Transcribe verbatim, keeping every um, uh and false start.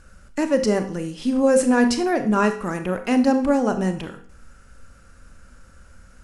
Evidently, he was an itinerant knife grinder and umbrella mender.